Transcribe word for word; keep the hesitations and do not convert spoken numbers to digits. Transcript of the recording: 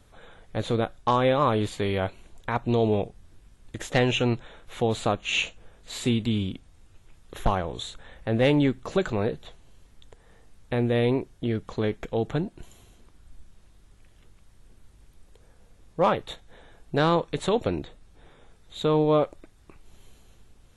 and so that I R is a uh, abnormal extension for such C D files. And then you click on it, and then you click open. Right, now it's opened. So uh,